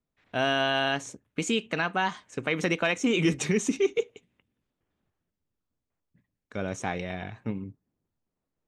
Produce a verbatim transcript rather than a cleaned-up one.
eh fisik kenapa? Supaya bisa dikoleksi gitu sih. Kalau saya, hmm.